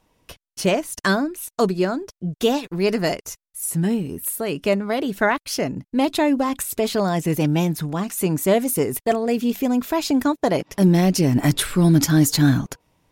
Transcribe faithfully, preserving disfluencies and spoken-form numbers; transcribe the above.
Chest, arms, or beyond? Get rid of it. Smooth, sleek, and ready for action. Metro Wax specialises in men's waxing services that'll leave you feeling fresh and confident. Imagine a traumatised child